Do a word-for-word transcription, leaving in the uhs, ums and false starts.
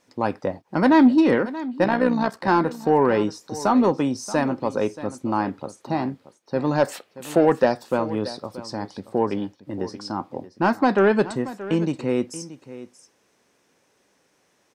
like that. And when I'm here, then I will have counted four rays. The sum will be seven plus eight plus nine plus ten. So I will have four depth values of exactly forty in this example. Now if my derivative indicates